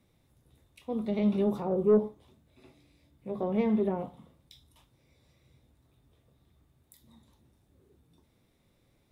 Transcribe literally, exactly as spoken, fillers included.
คนก็แห้งหิวเขาอยู่หิวเขาแห้งพี่น้อง